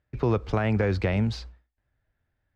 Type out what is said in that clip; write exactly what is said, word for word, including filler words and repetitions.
people are playing those games,